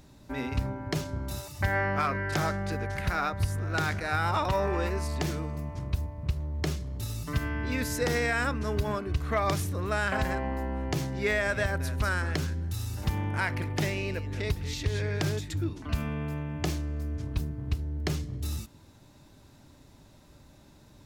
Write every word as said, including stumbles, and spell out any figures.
Me, I'll talk to the cops like I always do. You say I'm the one who crossed the line. Yeah, that's fine. I can paint a picture too.